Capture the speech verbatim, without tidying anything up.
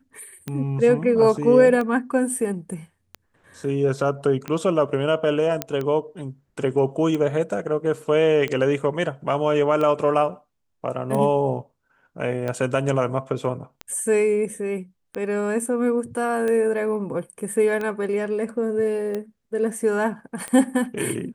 Creo que Ujú, así Goku es. era más consciente. Sí, exacto. Incluso en la primera pelea entre, Go- entre Goku y Vegeta, creo que fue que le dijo, mira, vamos a llevarla a otro lado para no eh, hacer daño a las demás personas. Sí, sí, pero eso me gustaba de Dragon Ball, que se iban a pelear lejos de, de la ciudad.